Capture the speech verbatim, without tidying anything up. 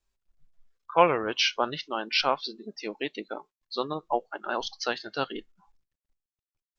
Coleridge war nicht nur ein scharfsinniger Theoretiker, sondern auch ein ausgezeichneter Redner.